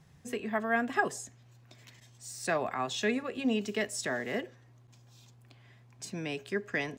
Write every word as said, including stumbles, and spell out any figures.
that you have around the house. So I'll show you what you need to get started to make your prints.